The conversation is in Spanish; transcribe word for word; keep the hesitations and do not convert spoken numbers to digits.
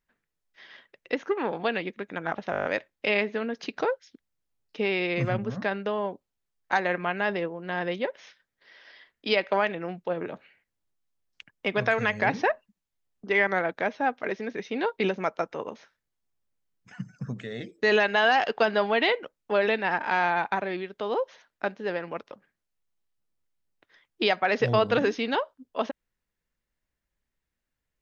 Es como, bueno, yo creo que no la vas a ver. Es de unos chicos que van Ujú. buscando a la hermana de una de ellos y acaban en un pueblo. Encuentran Ok. una casa, llegan a la casa, aparece un asesino y los mata a todos. Ok. De la nada, cuando mueren, vuelven a, a- a revivir todos antes de haber muerto. Y aparece otro Oh. asesino, o sea,